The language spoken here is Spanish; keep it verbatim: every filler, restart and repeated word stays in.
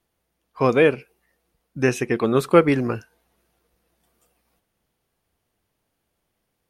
joder, desde que conozco a Vilma.